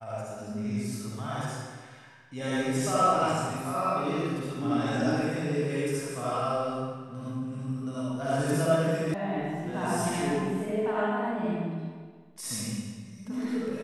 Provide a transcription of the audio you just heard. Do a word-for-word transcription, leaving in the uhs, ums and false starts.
Estados Unidos e tudo mais. E aí eles falam, ah, você tem que falar mesmo e tudo mais, dá pra entender o que você fala. Não, não, não, às vezes dá pra entender. É, você fala, você fala com a gente. Sim.